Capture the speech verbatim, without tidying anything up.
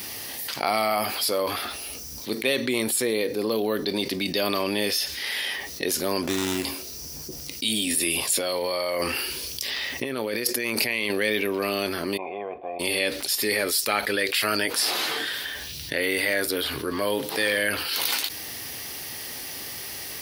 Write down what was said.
Uh, so with that being said, the little work that needs to be done on this is going to be easy. So, um, anyway, this thing came ready to run. I mean, everything. It had, still has stock electronics. It has a remote there.